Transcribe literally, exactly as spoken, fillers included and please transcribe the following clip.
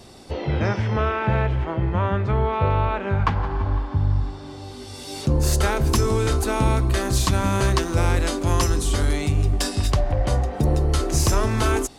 Lift my head from underwater. Step through the dark and shine a light upon a dream. Some might